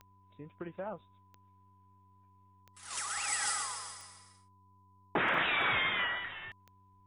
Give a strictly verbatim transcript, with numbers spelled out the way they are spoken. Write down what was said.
Seems pretty fast.